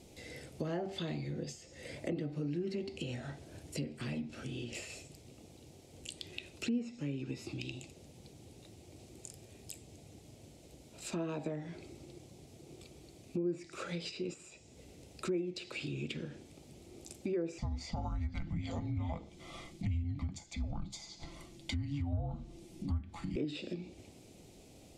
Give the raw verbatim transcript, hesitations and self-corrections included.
wildfires, and the polluted air that I breathe. Please pray with me. Father, most gracious, great Creator, we are so sorry that we have not been good stewards to your good creation.